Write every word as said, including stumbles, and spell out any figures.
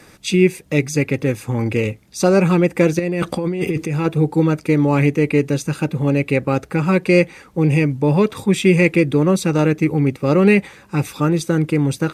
Chief executive होंगे। सदर हामिद करज़ई ने कौमी इत्तेहाद हुकूमत के मुआहिदे के दस्तखत होने के बाद कहा कि उन्हें बहुत खुशी है कि दोनों सदारती उम्मीदवारों ने अफगानिस्तान के मुस्तक़बिल